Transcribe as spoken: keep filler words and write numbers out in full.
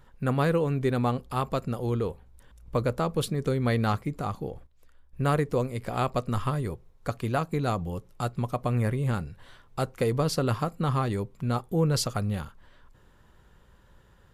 na mayroon din namang apat na ulo. Pagkatapos nito'y may nakita ako. Narito ang ikaapat na hayop, kakilakilabot at makapangyarihan, at kaiba sa lahat na hayop na una sa kanya.